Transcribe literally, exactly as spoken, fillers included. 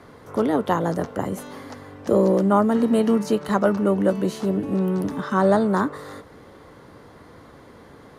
করলে ওটা আলাদা প্রাইস। তো নর্মালি মেনুর যে খাবারগুলো ওগুলো বেশি হালাল না,